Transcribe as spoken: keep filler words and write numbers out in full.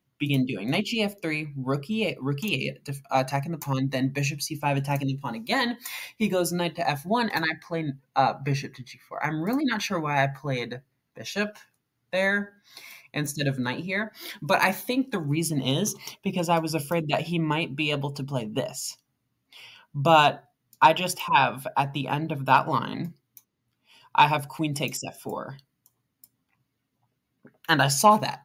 begin doing. Knight G F three, rook E eight, rook E eight, uh, attacking the pawn, then bishop C five, attacking the pawn again. He goes knight to F one, and I play uh, bishop to G four. I'm really not sure why I played bishop there instead of knight here, but I think the reason is because I was afraid that he might be able to play this. But I just have, at the end of that line, I have queen takes F four. And I saw that.